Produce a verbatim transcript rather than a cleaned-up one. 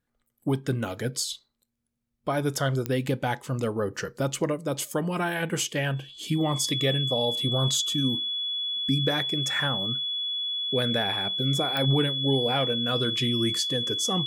with the Nuggets by the time that they get back from their road trip. That's what that's from what I understand. He wants to get involved. He wants to be back in town when that happens. I, I wouldn't rule out another G League stint at some